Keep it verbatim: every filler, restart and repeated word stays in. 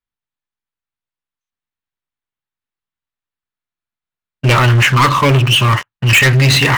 لا، انا مش معاك خالص بصراحة، انا شايف دي سي